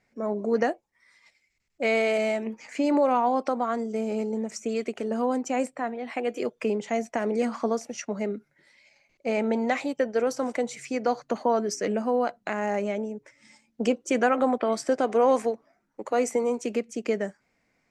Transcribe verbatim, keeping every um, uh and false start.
موجودة. آمم، في مراعاة طبعًا ل لنفسيتِك، اللي هو أنتِ عايزة تعملي الحاجة دي أوكي، مش عايزة تعمليها خلاص مش مهم. آآ، من ناحية الدراسة ما كانش في ضغط خالص، اللي هو آآ، يعني جبتِ درجة متوسطة برافو، وكويس إن أنتِ جبتِ كده.